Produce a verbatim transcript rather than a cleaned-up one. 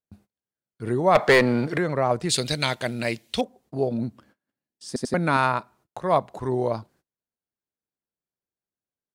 หรือว่าเป็นเรื่องราวที่สนทนากันในทุกวงเสวนาครอบครัว